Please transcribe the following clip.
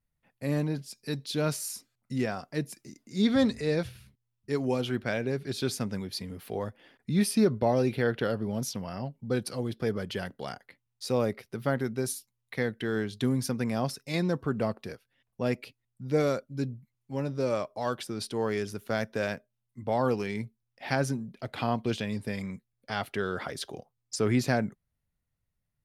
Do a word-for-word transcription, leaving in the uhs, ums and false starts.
And it's it just yeah, it's e even if it was repetitive, it's just something we've seen before. You see a Barley character every once in a while, but it's always played by Jack Black. So, like, the fact that this character is doing something else and they're productive. Like, the the one of the arcs of the story is the fact that Barley hasn't accomplished anything after high school. So he's had